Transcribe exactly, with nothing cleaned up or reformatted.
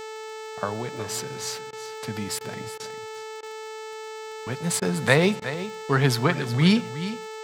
are witnesses to these things. Witnesses? They were his witnesses. We